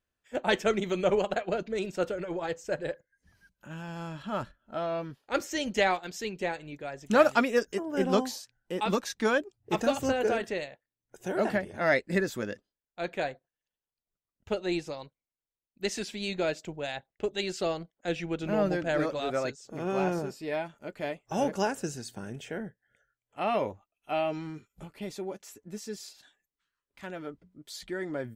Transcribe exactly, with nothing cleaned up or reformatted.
I don't even know what that word means. I don't know why I said it. Uh huh. Um, I'm seeing doubt. I'm seeing doubt in you guys again. No, no I mean it. It, it looks. It I've, looks good. It I've got a third good. idea. A third okay. idea. All right. Hit us with it. Okay. Put these on. This is for you guys to wear. Put these on as you would a normal oh, they're, pair they're, of glasses. They're like uh, glasses. Yeah. Okay. Oh, right. Glasses is fine. Sure. Oh. Um. Okay. So what's this? Is kind of obscuring my